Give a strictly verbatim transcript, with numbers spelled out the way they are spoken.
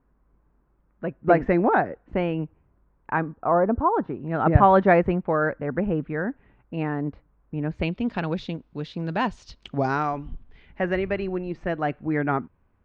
Like, like saying what? Saying, I'm, or an apology, you know, yeah. apologizing for their behavior and, you know, same thing, kind of wishing, wishing the best. Wow. Has anybody, when you said like, we're not